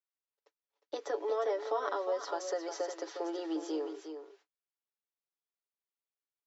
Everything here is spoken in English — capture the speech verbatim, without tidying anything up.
It took more than four hours for services to fully resume.